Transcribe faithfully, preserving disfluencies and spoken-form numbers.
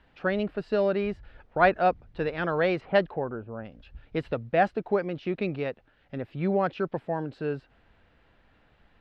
training facilities, right up to the N R A's headquarters range. It's the best equipment you can get, and if you want your performances